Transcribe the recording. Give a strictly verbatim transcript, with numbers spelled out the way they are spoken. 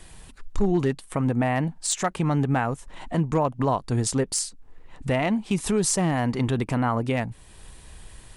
pulled it from the man, struck him on the mouth, and brought blood to his lips. Then he threw sand into the canal again.